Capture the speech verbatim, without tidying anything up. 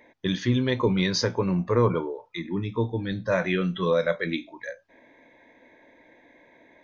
El filme comienza con un prólogo, el único comentario en toda la película.